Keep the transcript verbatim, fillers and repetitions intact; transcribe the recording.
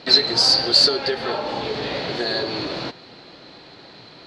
Music is, was so different than